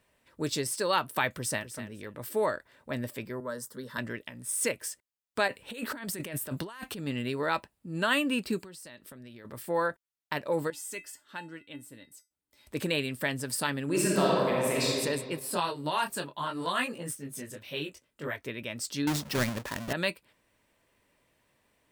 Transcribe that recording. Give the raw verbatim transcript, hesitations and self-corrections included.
which is still up five percent from the year before, when the figure was three hundred six. But hate crimes against the Black community were up ninety-two percent from the year before, at over six hundred incidents. The Canadian Friends of Simon Wiesenthal organization says it saw lots of online instances of hate directed against Jews during the pandemic.